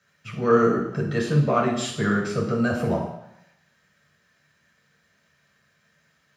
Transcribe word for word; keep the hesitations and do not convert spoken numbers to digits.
were the disembodied spirits of the Nephilim.